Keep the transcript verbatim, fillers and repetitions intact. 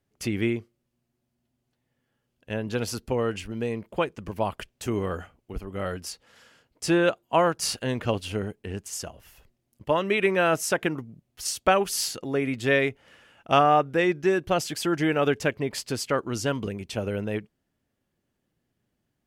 T V. And Genesis Porridge remain quite the provocateur with regards to art and culture itself. Upon meeting a second spouse, Lady J, uh, they did plastic surgery and other techniques to start resembling each other, and they